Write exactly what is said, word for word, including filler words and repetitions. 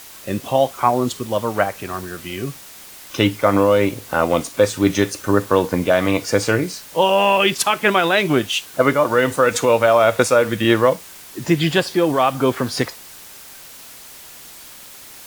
And Paul Collins would love a Rack in Army Review. Keith Conroy uh, wants best widgets, peripherals, and gaming accessories. Oh, he's talking my language. Have we got room for a twelve-hour episode with you, Rob? Did you just feel Rob go from six...